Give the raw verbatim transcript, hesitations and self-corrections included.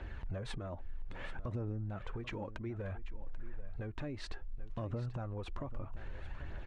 No smell, other than that which ought to be there. No taste, other than was proper.